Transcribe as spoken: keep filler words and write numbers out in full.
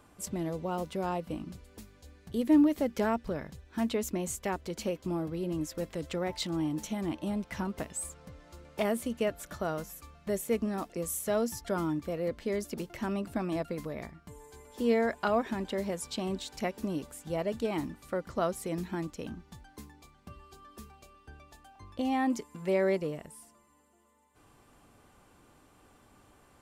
while driving. Even with a Doppler, hunters may stop to take more readings with the directional antenna and compass. As he gets close, the signal is so strong that it appears to be coming from everywhere. Here, our hunter has changed techniques yet again for close-in hunting. And there it is.